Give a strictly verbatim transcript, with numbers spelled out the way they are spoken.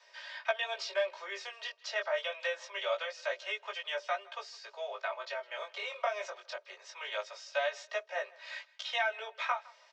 한 명은 지난 구일 숨지채 발견된 스물여덟 살 케이코 주니어 산토스고 나머지 한 명은 게임방에서 붙잡힌 스물여섯 살 스테펜 키아누 파